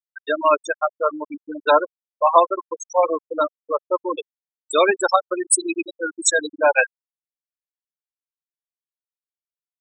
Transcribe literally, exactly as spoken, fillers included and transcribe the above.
jamoatchi hamkor muhitni o'zgarib, Bahodir Qo'chqorov bilan suhbatda bo'lib, joriy jahon birinchiligining o'zgarishliklari